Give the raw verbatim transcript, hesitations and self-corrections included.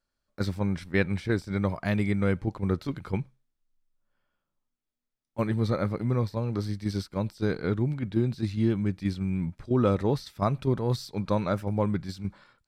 Also von Schwert und Schild sind ja noch einige neue Pokémon dazugekommen. Und ich muss halt einfach immer noch sagen, dass ich dieses ganze Rumgedönse hier mit diesem Polaros, Phantoros und dann einfach mal mit diesem